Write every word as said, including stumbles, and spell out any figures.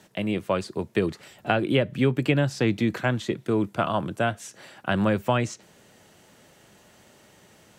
any advice or build. Uh, yeah, you're a beginner, so do clan ship build per Artmadas. And my advice,